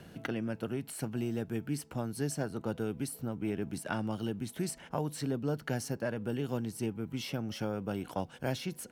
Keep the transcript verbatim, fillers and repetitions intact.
კლიმატური ცვლილებების ფონზე საზოგადოების ცნობიერების ამაღლებისთვის აუცილებლად გასატარებელი ღონისძიებების შემუშავება იყო, რაშიც